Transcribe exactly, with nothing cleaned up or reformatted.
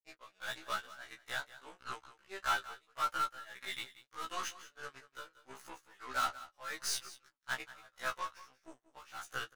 ही बंगाली बालसाहित्यात लोकप्रिय काल्पनिक पात्र तयार केली. प्रदोष चंद्र मित्तल उर्फ फेलुडा हो एक श्लोक आणि प्राध्यापक शुकू हो शास्त्रज्ञ.